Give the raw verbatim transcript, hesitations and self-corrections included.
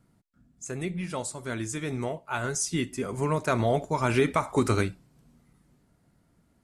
Sa négligence envers les événements a ainsi été volontairement encouragée par Caudray.